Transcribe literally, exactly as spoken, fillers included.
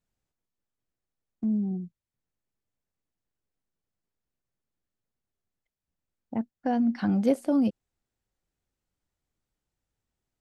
음, 약간 강제성이,